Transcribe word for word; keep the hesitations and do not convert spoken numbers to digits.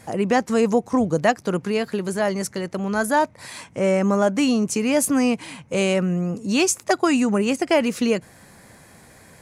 ребят твоего круга, да, которые приехали в Израиль несколько лет тому назад, э, молодые, интересные. Э, есть такой юмор, есть такая рефлексия?